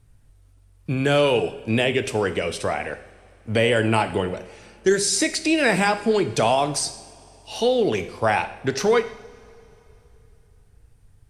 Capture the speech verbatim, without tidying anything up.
No, negatory Ghost Rider. They are not going to. They're sixteen and a half point dogs. Holy crap. Detroit,